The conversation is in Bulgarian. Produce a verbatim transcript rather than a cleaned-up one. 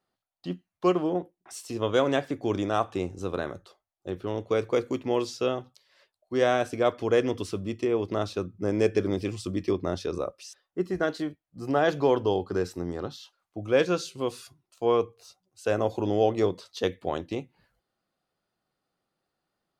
ти първо си въвел някакви координати за времето. Е, примерно, кое, кое, които може да са коя е сега поредното събитие от нашия, не, не терминатично събитие от нашия запис. И ти, значи, знаеш горе-долу къде се намираш, поглеждаш в твоят все едно хронология от чекпоинти,